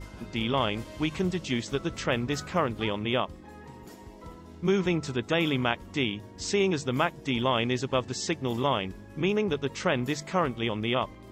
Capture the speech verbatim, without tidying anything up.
D-line, we can deduce that the trend is currently on the up. Moving to the daily M A C D, seeing as the M A C D line is above the signal line, meaning that the trend is currently on the up.